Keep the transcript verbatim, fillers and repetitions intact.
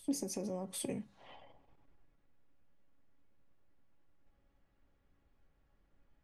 Misin Sezen Aksu'yu?